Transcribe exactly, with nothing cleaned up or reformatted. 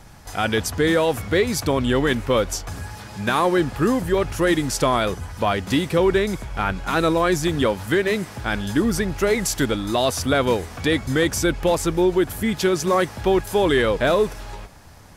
and it's payoff based on your inputs. Now improve your trading style by decoding and analyzing your winning and losing trades to the last level. Tick makes it possible with features like Portfolio, Health,